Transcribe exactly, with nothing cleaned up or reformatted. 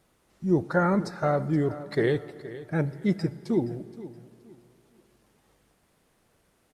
You can't have your cake and eat it too.